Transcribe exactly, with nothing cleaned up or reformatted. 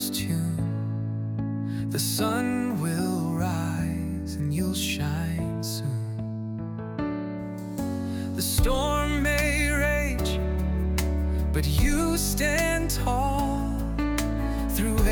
tune. The sun will rise and you'll shine soon. The storm may rage, but you stand tall through